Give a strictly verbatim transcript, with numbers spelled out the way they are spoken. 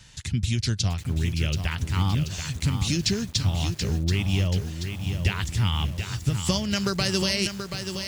computer talk radio dot com. computer talk radio dot com. The phone number, by the way,